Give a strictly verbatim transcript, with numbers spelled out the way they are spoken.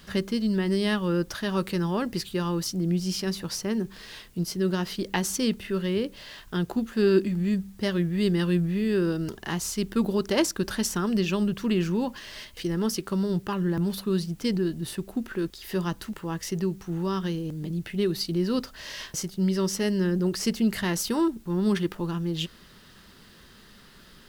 traité d'une manière euh, très rock'n'roll, puisqu'il y aura aussi des musiciens sur scène, une scénographie assez épurée, un couple Ubu, père Ubu et mère Ubu, euh, assez peu grotesque, très simple, des gens de tous les jours. Finalement, c'est comment on parle de la monstruosité de, de ce couple qui fera tout pour accéder au pouvoir et manipuler aussi les autres. C'est une mise en scène, donc c'est une création. Au moment où je l'ai programmée, je...